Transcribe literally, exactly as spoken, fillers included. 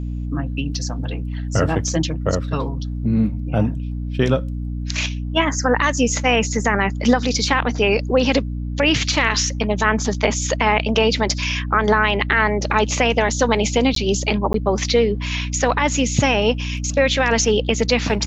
might be to somebody. So Perfect. That's interesting. Cold. Mm. Yeah. And Sheila? Yes, well, as you say, Susanna, lovely to chat with you. We had a brief chat in advance of this uh, engagement online, and I'd say there are so many synergies in what we both do. So as you say, spirituality is a different